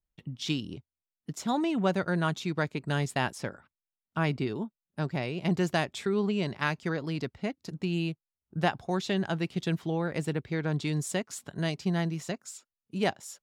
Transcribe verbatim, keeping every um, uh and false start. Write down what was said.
G. Tell me whether or not you recognize that, sir. I do. Okay. And does that truly and accurately depict the that portion of the kitchen floor as it appeared on June sixth, nineteen ninety-six? Yes.